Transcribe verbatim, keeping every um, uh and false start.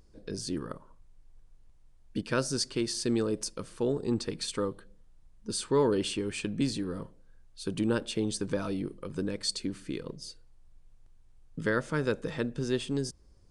is zero. Because this case simulates a full intake stroke, the swirl ratio should be zero, so do not change the value of the next two fields. Verify that the head position is